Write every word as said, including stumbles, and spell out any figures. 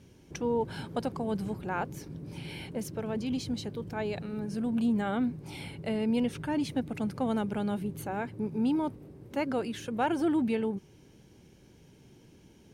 Od około dwóch lat sprowadziliśmy się tutaj z Lublina. Mieszkaliśmy początkowo na Bronowicach. Mimo tego, iż bardzo lubię Lublin,